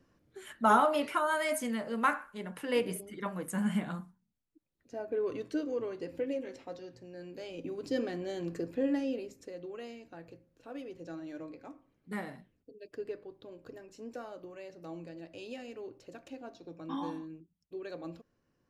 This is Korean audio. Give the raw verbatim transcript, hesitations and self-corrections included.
마음이 편안해지는 음악, 이런 플레이리스트 음. 이런 거 있잖아요. 제가 그리고 유튜브로 이제 플리를 자주 듣는데 요즘에는 그 플레이리스트에 노래가 이렇게 삽입이 되잖아요, 여러 개가. 네. 근데 그게 보통 그냥 진짜 노래에서 나온 게 아니라 에이아이로 제작해가지고 헉, 만든 노래가 많더라고요.